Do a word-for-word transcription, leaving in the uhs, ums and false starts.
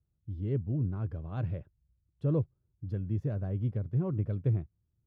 یہ بو ناگوار ہے۔ چلو جلدی سے ادائیگی کرتے ہیں اور نکلتے ہیں۔